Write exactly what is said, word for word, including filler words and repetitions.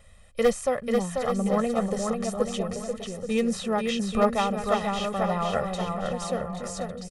It is certain it is that on the morning of the sixth of June, the insurrection broke out afresh for an hour or two.